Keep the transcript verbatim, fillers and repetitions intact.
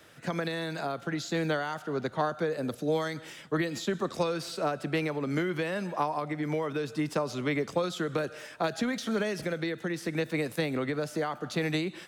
coming in uh, pretty soon thereafter with the carpet and the flooring. We're getting super close uh, to being able to move in. I'll, I'll give you more of those details as we get closer, but uh, two weeks from today is gonna be a pretty significant thing. It'll give us the opportunity